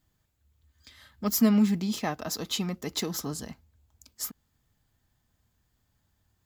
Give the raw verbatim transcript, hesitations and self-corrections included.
Moc nemůžu dýchat a z očí mi tečou slzy.